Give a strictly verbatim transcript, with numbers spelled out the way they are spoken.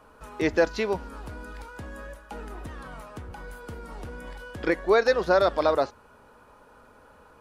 este archivo. Recuerden usar las palabras